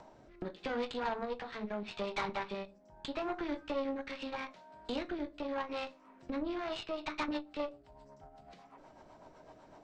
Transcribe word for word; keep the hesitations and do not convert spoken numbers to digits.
無期懲役は重いと反論していたんだぜ。気でも狂っているのかしら。いや狂ってるわね。何を愛していたためって。